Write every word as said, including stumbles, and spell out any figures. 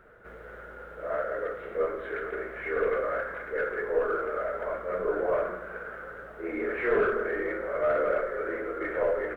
He assured me when I left that he would be talking